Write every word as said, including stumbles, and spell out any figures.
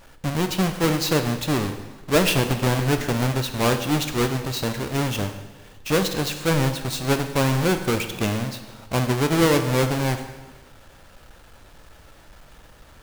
In eighteen forty-seven, too, Russia began her tremendous march eastward into Central Asia, just as France was solidifying her first gains on the littoral of northern Africa.